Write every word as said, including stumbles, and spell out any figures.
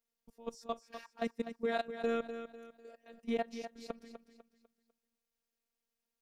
I think we're at the, at the edge.